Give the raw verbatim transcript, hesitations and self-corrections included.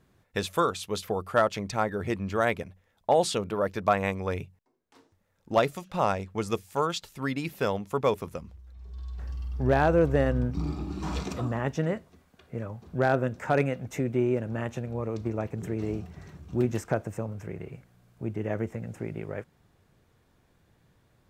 His first was for Crouching Tiger, Hidden Dragon, also directed by Ang Lee. Life of Pi was the first three D film for both of them. Rather than imagine it, you know, rather than cutting it in two D and imagining what it would be like in three D, we just cut the film in three D. We did everything in three D, right?